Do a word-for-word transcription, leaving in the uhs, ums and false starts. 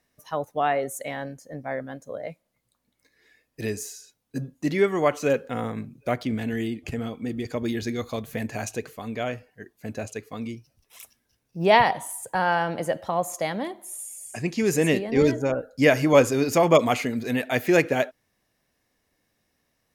health-wise and environmentally. It is. Did you ever watch that um, documentary that came out maybe a couple of years ago called Fantastic Fungi or Fantastic Fungi? Yes. Um, is it Paul Stamets? I think he was in is it. In it was, uh, yeah, he was. It was all about mushrooms. And it, I feel like that